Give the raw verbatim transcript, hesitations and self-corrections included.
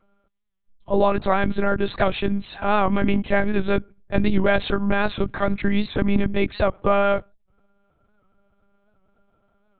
a lot of times in our discussions. Um, I mean, Canada and the U S are massive countries. I mean, it makes up uh,